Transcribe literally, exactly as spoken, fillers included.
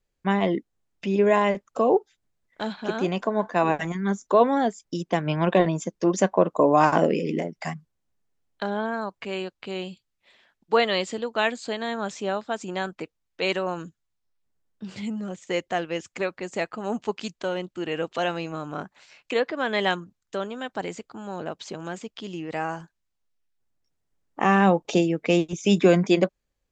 Ma, el Pirate Cove, que Ajá. tiene como cabañas más cómodas y también organiza tours a Corcovado y a Isla del Caño. Ah, ok, ok. Bueno, ese lugar suena demasiado fascinante, pero no sé, tal vez creo que sea como un poquito aventurero para mi mamá. Creo que Manuel Antonio me parece como la opción más equilibrada. Ah, ok, ok, sí, yo entiendo